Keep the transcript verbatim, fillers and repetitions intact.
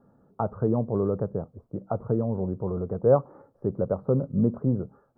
attrayant pour le locataire. Et ce qui est attrayant aujourd'hui pour le locataire, c'est que la personne maîtrise